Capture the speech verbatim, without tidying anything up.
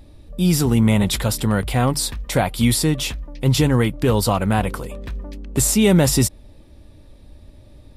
easily manage customer accounts, track usage, and generate bills automatically. The C M S is